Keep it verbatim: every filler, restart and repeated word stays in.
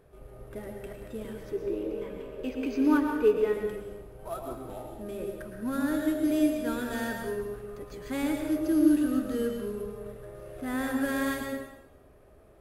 T'as capté ce délire. Excuse-moi, t'es dingue. Pas de quoi. Mais quand moi je glisse dans la boue, toi tu restes toujours debout. Ça va.